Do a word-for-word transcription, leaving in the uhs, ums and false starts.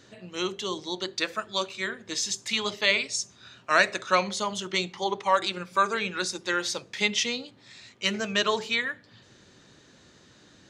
And move to a little bit different look here. This is telophase. All right, the chromosomes are being pulled apart even further. You notice that there is some pinching in the middle here.